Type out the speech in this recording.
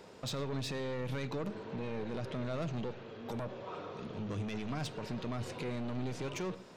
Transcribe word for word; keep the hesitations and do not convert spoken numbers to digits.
Pasado con ese récord de, de las toneladas, un dos coma dos y medio más por ciento más que en dos mil dieciocho.